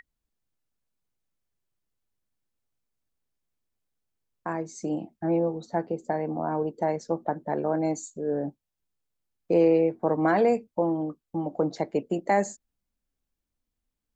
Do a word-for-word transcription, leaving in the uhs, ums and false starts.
Ay, sí, a mí me gusta que está de moda ahorita esos pantalones eh, eh, formales con, como con chaquetitas